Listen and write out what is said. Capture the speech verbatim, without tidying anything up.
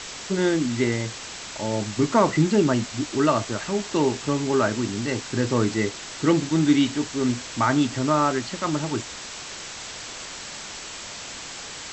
저는 이제 어, 물가가 굉장히 많이 느- 올라갔어요. 한국도 그런 걸로 알고 있는데 그래서 이제 그런 부분들이 조금 많이 변화를 체감을 하고 있어요.